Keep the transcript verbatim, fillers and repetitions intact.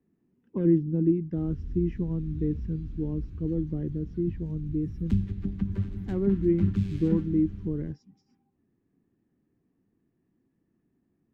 Originally, the Sichuan Basin was covered by the Sichuan Basin evergreen broadleaf forests.